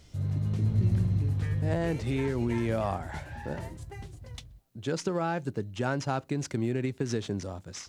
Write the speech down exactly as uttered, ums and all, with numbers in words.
And here we are. Well, just arrived at the Johns Hopkins Community Physician's Office.